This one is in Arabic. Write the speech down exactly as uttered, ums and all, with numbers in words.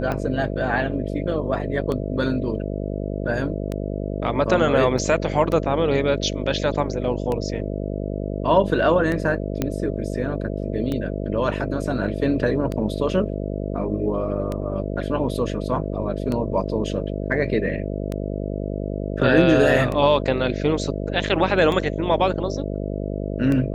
ده احسن لاعب في عالم الفيفا وواحد ياخد بالون دور، فاهم؟ عامة فهم انا من ساعة الحوار ده اتعمل وهي بقتش مبقاش ليها طعم زي الاول خالص يعني. اه في الاول يعني ساعه ميسي وكريستيانو كانت جميله، اللي هو لحد مثلا ألفين تقريبا خمستاشر او آه، ألفين وخمستاشر صح، او ألفين وأربعتاشر حاجه كده يعني، في الرينج ده اه يعني. آه، كان ألفين وستة اخر واحدة اللي هما كانوا الاتنين مع بعض كان قصدك؟ امم